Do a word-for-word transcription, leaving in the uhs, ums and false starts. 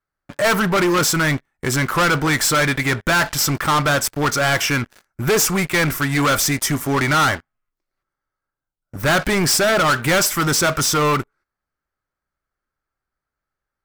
Everybody listening is incredibly excited to get back to some combat sports action this weekend for U F C two forty-nine. That being said, our guest for this episode